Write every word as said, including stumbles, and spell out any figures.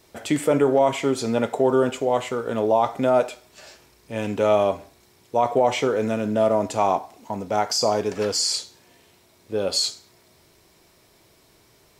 Two fender washers and then a quarter inch washer and a lock nut and uh, lock washer and then a nut on top on the back side of this this